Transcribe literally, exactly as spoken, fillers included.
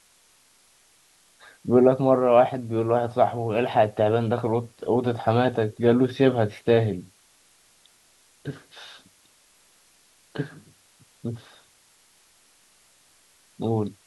بيقول لك مرة واحد بيقول لواحد صاحبه الحق التعبان داخل أوضة أوضة حماتك، قال له سيبها تستاهل. قول.